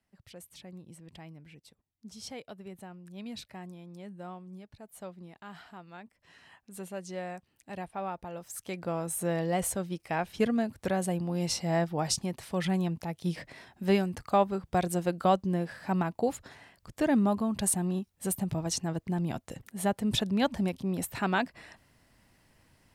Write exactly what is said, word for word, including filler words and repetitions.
przestrzeni i zwyczajnym życiu. Dzisiaj odwiedzam nie mieszkanie, nie dom, nie pracownię, a hamak. W zasadzie Rafała Palowskiego z Lesowika, firmy, która zajmuje się właśnie tworzeniem takich wyjątkowych, bardzo wygodnych hamaków, które mogą czasami zastępować nawet namioty. Za tym przedmiotem, jakim jest hamak,